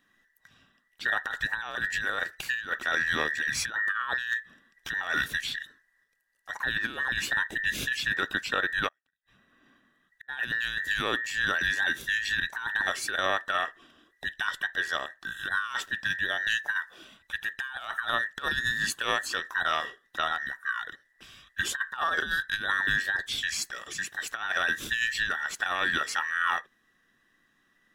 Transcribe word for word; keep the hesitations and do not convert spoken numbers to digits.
C'è la partita leggerecchi, la cagliogia islamali, che è difficile. La sa che è difficile che c'è di là. La di oggi è difficile, la serata, piuttosto pesante, l'ospite di un'amica, che tutta la calore di distanza tra la mia cara. Il sapore della risacista si spostava dal figli, la storia sarà